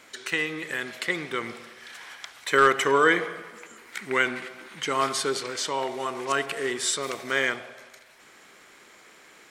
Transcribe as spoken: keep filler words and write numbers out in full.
king and kingdom territory when John says, I saw one like a son of man.